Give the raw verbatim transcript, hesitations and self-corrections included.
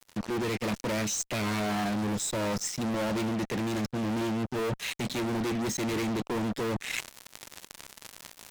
concludere che la foresta, non lo so, si muove in un determinato momento e che uno dei due se ne rende conto